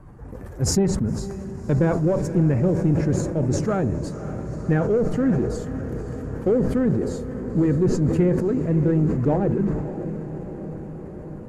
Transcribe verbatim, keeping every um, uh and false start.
assessments about what's in the health interests of Australians. Now, all through this, all through this, we have listened carefully and been guided